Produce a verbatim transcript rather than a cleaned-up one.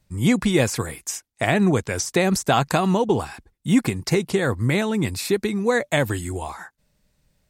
U P S rates. And with the Stamps dot com mobile app, you can take care of mailing and shipping wherever you are.